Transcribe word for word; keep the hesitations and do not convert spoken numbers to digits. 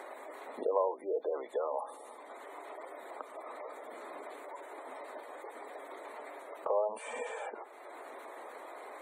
Yellow, yeah, there we go. Orange.